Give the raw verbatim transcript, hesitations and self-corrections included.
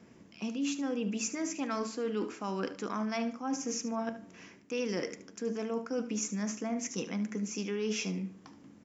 Additionally, business can also look forward to online courses more tailored to the local business landscape and consideration.